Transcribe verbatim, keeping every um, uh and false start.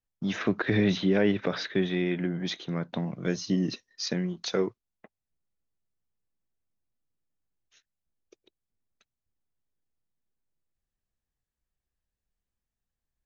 Il faut que j'y aille parce que j'ai le bus qui m'attend. Vas-y, Samy, ciao.